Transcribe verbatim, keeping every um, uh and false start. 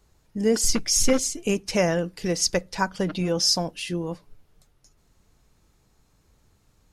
Le succès est tel que le spectacle dure cinq jours.